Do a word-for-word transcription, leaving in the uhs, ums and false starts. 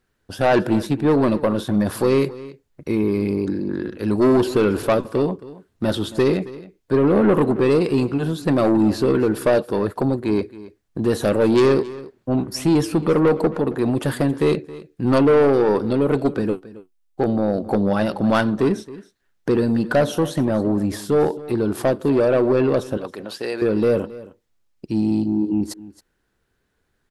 O sea, al principio, bueno, cuando se me fue eh, el, el gusto, el olfato, me asusté, pero luego lo recuperé e incluso se me agudizó el olfato. Es como que desarrollé un... Sí, es súper loco porque mucha gente no lo, no lo recuperó como, como, a- como antes, pero en mi caso se me agudizó el olfato y ahora vuelvo hasta lo que no se debe oler. Y